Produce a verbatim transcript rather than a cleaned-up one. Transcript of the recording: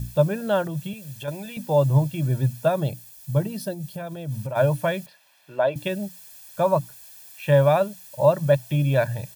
तमिलनाडु की जंगली पौधों की विविधता में बड़ी संख्या में ब्रायोफ़ाइट, लाइकेन, कवक, शैवाल और बैक्टीरिया हैं।